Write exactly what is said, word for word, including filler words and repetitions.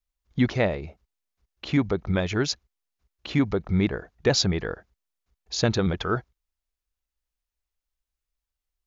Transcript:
U K. Cubic measures, cubic meter, decimeter, centimeter,